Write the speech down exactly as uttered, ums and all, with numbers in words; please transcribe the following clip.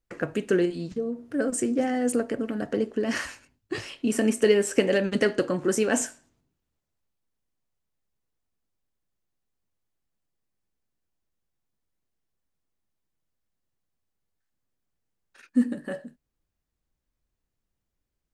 capítulo y yo, pero sí, ya es lo que dura una película. Y son historias generalmente autoconclusivas.